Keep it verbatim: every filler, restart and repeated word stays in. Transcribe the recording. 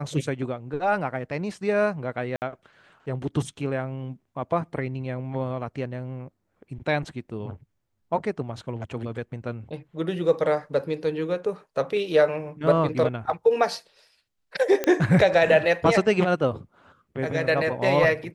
susah juga, enggak, enggak kayak tenis dia, enggak kayak yang butuh skill yang apa, training yang latihan yang intens gitu. Oke tuh Mas kalau mau coba badminton. Eh, gue dulu juga pernah badminton juga tuh, tapi yang No, badminton gimana? kampung Mas, kagak ada netnya, Maksudnya gimana tuh? kagak ada Badminton kampung. netnya ya Oh, gitu.